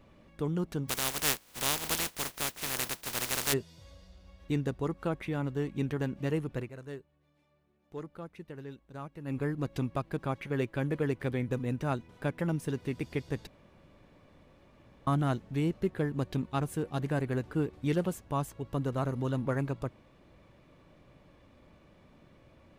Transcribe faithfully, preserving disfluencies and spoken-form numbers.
தொன்னூற்றி ஒன்பதாவது பாகுபலி பொருட்காட்சி நடைபெற்று வருகிறது. இந்த பொருட்காட்சியானது இன்றுடன் நிறைவு பெறுகிறது. பொருட்காட்சி திடலில் ராட்டினங்கள் மற்றும் பக்க காட்சிகளை கண்டுகளிக்க வேண்டும் என்றால் கட்டணம் செலுத்தி டிக்கெட் பெற்று, ஆனால் விஐபிக்கள் மற்றும் அரசு அதிகாரிகளுக்கு இலவச பாஸ் ஒப்பந்ததாரர் மூலம் வழங்கப்பட்ட